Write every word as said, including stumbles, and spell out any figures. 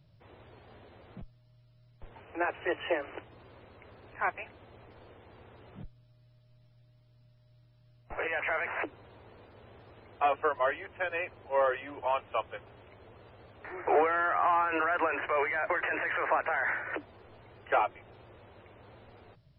And that fits him. Copy. What do you got, traffic? Uh, firm, are you ten eight or are you on something? We're on Redlands, but we got, we're ten six with a flat tire. Copy.